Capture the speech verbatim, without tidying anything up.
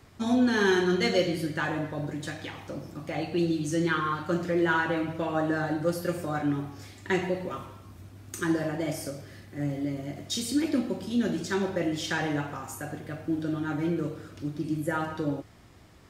Non, non deve risultare un po' bruciacchiato, ok? Quindi bisogna controllare un po' il, il vostro forno. Ecco qua. Allora adesso eh, le, ci si mette un pochino, diciamo, per lisciare la pasta, perché appunto non avendo utilizzato